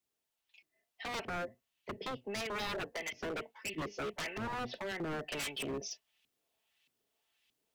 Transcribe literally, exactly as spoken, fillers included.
However, the peak may well have been ascended previously by Mars or American engines.